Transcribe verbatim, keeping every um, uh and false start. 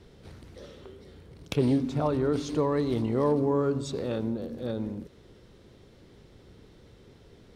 Can you tell your story in your words and, and